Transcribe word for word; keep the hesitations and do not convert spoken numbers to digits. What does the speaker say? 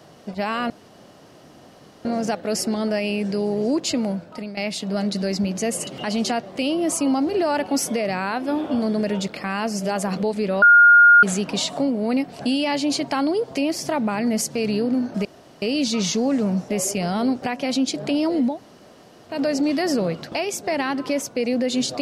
Já nos aproximando aí do último trimestre do ano de dois mil e dezessete, a gente já tem assim, uma melhora considerável no número de casos das arboviroses, zika e chikungunya, e a gente está num intenso trabalho nesse período, desde julho desse ano, para que a gente tenha um bom para dois mil e dezoito. É esperado que esse período a gente tenha